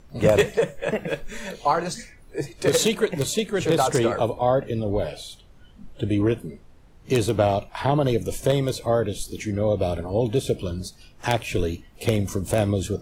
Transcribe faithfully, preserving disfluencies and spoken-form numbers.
Get it. Artists. The secret, the secret history of art in the West to be written is about how many of the famous artists that you know about in all disciplines actually came from families with